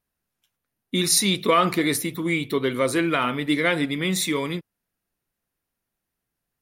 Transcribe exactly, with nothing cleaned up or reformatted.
Il sito ha anche restituito del vasellame di grandi dimensioni